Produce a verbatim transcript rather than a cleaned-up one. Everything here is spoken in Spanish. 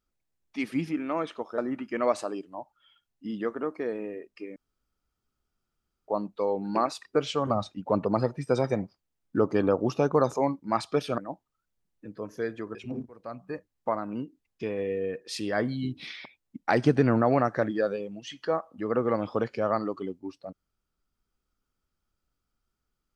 difícil, ¿no? Escoger salir y que no va a salir, ¿no? Y yo creo que, que cuanto más personas y cuanto más artistas hacen lo que les gusta de corazón, más personas, ¿no? Entonces yo creo que es muy importante para mí que si hay, hay que tener una buena calidad de música, yo creo que lo mejor es que hagan lo que les gusta.